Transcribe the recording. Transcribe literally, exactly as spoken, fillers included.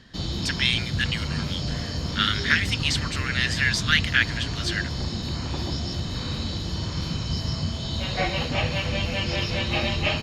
to being the new normal. Um, how do you think esports organizers like Activision Blizzard